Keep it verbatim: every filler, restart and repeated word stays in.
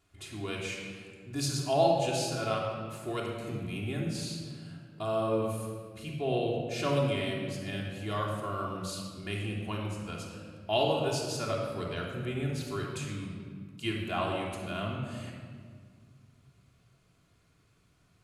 to which this is all just set up for the convenience of people showing games and P R firms making appointments to this. All of this is set up for their convenience, for it to give value to them.